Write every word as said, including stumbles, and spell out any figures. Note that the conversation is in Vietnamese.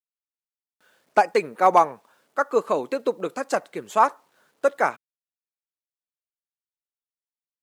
Tại tỉnh Cao Bằng, các cửa khẩu tiếp tục được thắt chặt kiểm soát. Tất cả